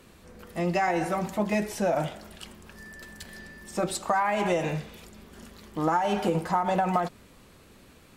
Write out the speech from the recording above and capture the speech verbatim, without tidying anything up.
And guys, don't forget to subscribe and like and comment on my